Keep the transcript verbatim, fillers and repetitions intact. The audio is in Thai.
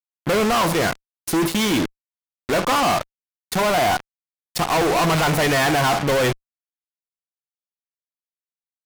แมคโดนัลด์เนี่ยซื้อที่แล้วก็เช่าอะไรอ่ะจะเอาเอามาดันไฟแนนซ์นะครับโดย